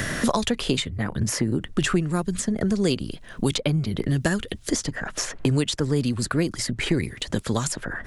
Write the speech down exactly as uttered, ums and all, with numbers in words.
An altercation now ensued between Robinson and the lady, which ended in a bout at fisticuffs, in which the lady was greatly superior to the philosopher.